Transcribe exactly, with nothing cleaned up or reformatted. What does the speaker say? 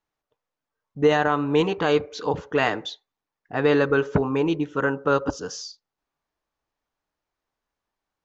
There are many types of clamps, available for many different purposes.